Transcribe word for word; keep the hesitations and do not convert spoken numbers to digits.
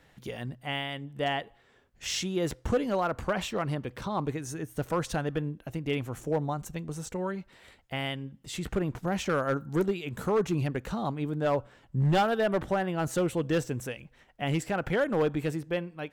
again, and that she is putting a lot of pressure on him to come because it's the first time they've been, I think, dating for four months, I think was the story. And she's putting pressure or really encouraging him to come, even though none of them are planning on social distancing. And he's kind of paranoid because he's been like